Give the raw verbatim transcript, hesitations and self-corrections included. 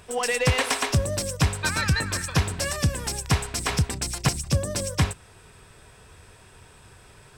What it is?